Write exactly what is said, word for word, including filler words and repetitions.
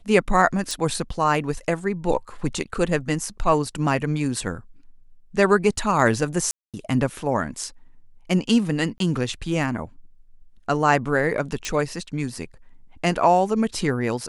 The apartments were supplied with every book which it could have been supposed might amuse her. There were guitars of the sea and of Florence, and even an English piano, a library of the choicest music, and all the materials